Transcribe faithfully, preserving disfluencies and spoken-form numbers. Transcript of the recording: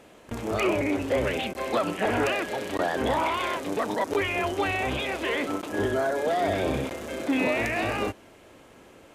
Well, where is it? He's not away.